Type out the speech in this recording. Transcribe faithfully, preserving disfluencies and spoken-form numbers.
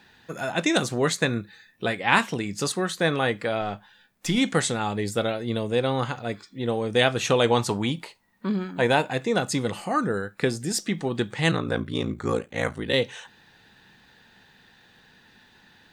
I think that's worse than like athletes. That's worse than like uh, T V personalities that are, you know, they don't ha- like, you know, if they have the show like once a week, mm-hmm. like that. I think that's even harder because these people depend on them being good every day.